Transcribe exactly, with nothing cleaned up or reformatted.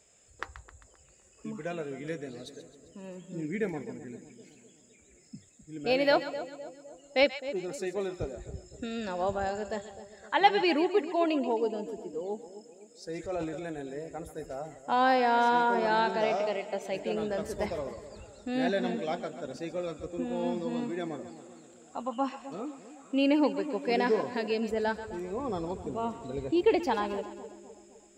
ಈ ಬಿಡಲ್ಲ ಇಲೇದೆ ಅಷ್ಟೇ ನೀವು ವಿಡಿಯೋ ಮಾಡ್ಕೊಂಡು ಇಲ್ಲಿ ಏನಿದು ಪೇಪ್ ಇದು ಸೈಕಲ್ ಇರ್ತದೆ ಹ್ಮ್ ಅವ ಬಾಗುತ್ತೆ ಅಲ್ಲ ಬೇಬಿ ರೂಪ್ ಇಟ್ಕೊಂಡು ಹಿಂಗ್ ಹೋಗೋದು ಅನ್ಸುತ್ತಿದ್ದು ಸೈಕಲ್ ಅಲ್ಲಿ ಇರ್ಲೇನಲ್ಲಿ ಕಾಣಿಸ್ತಾ ಆ ಯಾ ಯಾ ಕರೆಕ್ಟ್ ಕರೆಕ್ಟ್ ಸೈಕ್ಲಿಂಗ್ ಅನ್ಸುತ್ತೆ ಮೇಲೆ ನಮಗೆ ಲಾಕ್ ಆಗ್ತಾರೆ ಸೈಕಲ್ ಅಂತ ತುಳ್ಕೊಂಡು ಒಂದು ವಿಡಿಯೋ ಮಾಡು ಅಬ್ಬಬ್ಬಾ ನೀನೇ ಹೋಗ್ಬೇಕು ಓಕೆನಾ ಆ ಗೇಮ್ಸ್ ಎಲ್ಲ ನಾನು ಹೋಗ್ತೀನಿ ಈ ಕಡೆ ಚೆನ್ನಾಗಿದೆ